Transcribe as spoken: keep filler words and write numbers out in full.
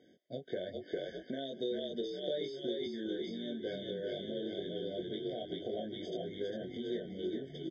Okay. Okay. Now the uh, the space that you're in down there, I know that uh, big Papa Corny's over there, and he had moved.